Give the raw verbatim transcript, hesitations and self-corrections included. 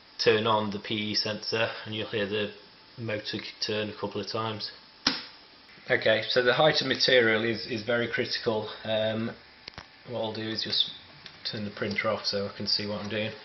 turn on the P E sensor and you'll hear the motor turn a couple of times. Okay, so the height of material is, is very critical. Um, what I'll do is just turn the printer off so I can see what I'm doing.